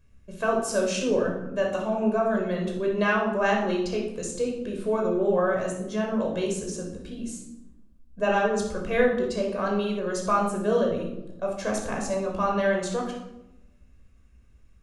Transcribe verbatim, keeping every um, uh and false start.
They felt so sure that the home government would now gladly take the state before the war as the general basis of the peace, that I was prepared to take on me the responsibility of trespassing upon their instruction.